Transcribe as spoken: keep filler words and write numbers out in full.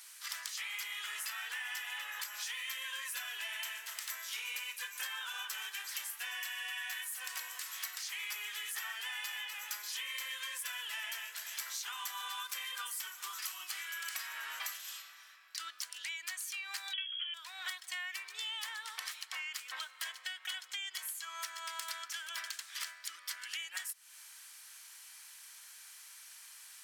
Jérusalem, Jérusalem, quitte ta robe de tristesse. Jérusalem, Jérusalem, chante et danse pour ton Dieu. Toutes les nations seront vers ta lumière, et les rois à ta clarté naissante. Toutes les nations